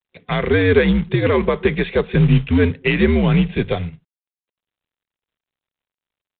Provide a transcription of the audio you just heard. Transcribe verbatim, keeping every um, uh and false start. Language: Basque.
harrera integral batek eskatzen dituen eremu anitzetan.